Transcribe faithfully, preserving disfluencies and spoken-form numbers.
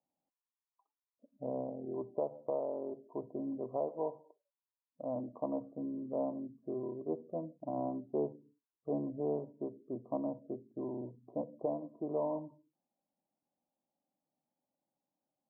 Uh, you would start by putting the five volt and connecting them to this pin, and this pin here should be connected to ten kilo ohms.